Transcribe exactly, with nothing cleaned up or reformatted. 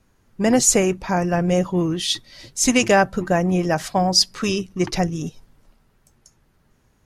Menacé par l'Armée rouge, Silega peut gagner la France puis l'Italie.